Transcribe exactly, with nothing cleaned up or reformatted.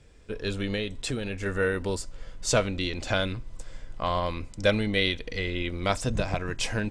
is we made two integer variables, seventy and ten. Um, then we made a method that had a return